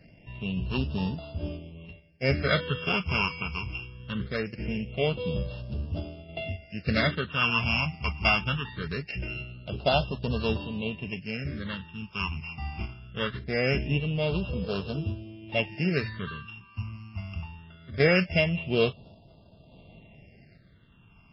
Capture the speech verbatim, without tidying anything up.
between eight teams, or for up to four player privilege and play between four teams. You can also try your hand at five hundred cribbage, a classic innovation made to the game in the nineteen thirties, or explore even more recent versions like dealer's cribbage. The board comes with